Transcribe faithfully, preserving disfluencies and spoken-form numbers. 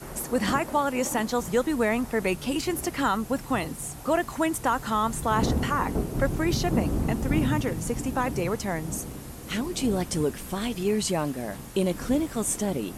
With high-quality essentials you'll be wearing for vacations to come with Quince. Go to quince.com slash pack for free shipping and three sixty-five day returns. How would you like to look five years younger? In a clinical study,